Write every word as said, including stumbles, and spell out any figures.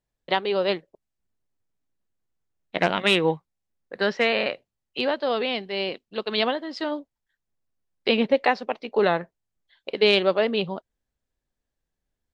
era amigo de él, eran amigos. Entonces, iba todo bien. De, lo que me llama la atención en este caso particular, eh, del papá de mi hijo,